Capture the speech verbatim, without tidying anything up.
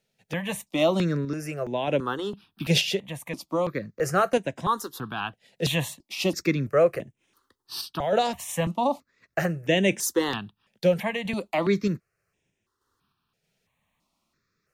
They're just failing and losing a lot of money because shit just gets broken. It's not that the concepts are bad. It's just shit's getting broken. Start off simple and then expand. Don't try to do everything